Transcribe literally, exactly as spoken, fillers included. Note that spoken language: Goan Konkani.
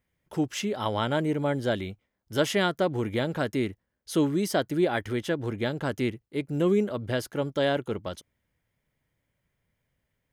खुबशीं आव्हानां निर्माण जालीं, जशें आतां भुरग्यांखातीर, सव्वी सातवी आठवेच्या भुरग्यांखातीर एक नवीन अभ्यासक्रम तयार करपाचो